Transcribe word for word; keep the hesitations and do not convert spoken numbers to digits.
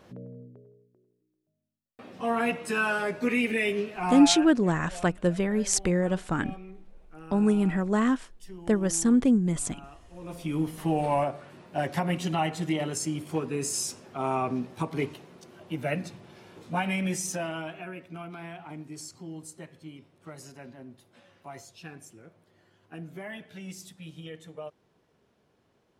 All right, uh, good evening. Uh, then she would laugh like the very spirit of fun. Uh, Only in her laugh, there was something missing. Uh, all of you for uh, coming tonight to the L S E for this um, public event. My name is uh, Eric Neumeyer. I'm the school's Deputy President and Vice Chancellor. I'm very pleased to be here to welcome